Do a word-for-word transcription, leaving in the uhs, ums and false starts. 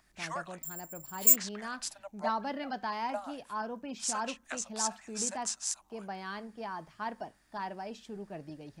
कांटाकोट थाना प्रभारी हीना डाबर ने बताया कि आरोपी शाहरुख के खिलाफ पीड़िता के बयान के आधार पर कार्रवाई शुरू कर दी गई है।